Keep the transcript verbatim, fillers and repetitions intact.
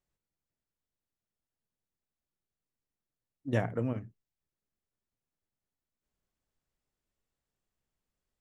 Dạ đúng rồi.